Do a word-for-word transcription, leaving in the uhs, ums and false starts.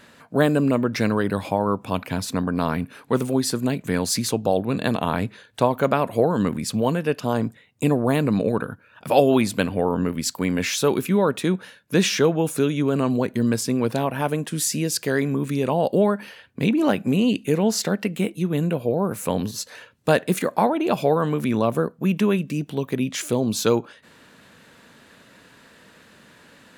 Random Number Generator Horror Podcast number nine, where the voice of Night Vale, Cecil Baldwin, and I talk about horror movies one at a time in a random order. I've always been horror movie squeamish, so if you are too, this show will fill you in on what you're missing without having to see a scary movie at all. Or maybe like me, it'll start to get you into horror films. But if you're already a horror movie lover, we do a deep look at each film, so